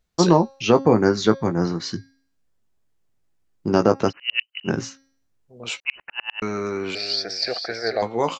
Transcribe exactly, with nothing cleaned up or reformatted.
Non, C'est- non, japonaise, japonaise aussi. Une adaptation japonaise. Moi, je- euh, c'est sûr que je vais la voir.